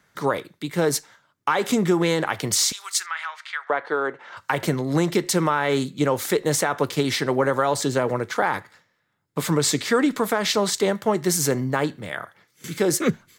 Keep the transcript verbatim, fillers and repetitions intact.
great, because I can go in, I can see what's in my healthcare record, I can link it to my, you know, fitness application or whatever else is I want to track. But from a security professional standpoint, this is a nightmare, because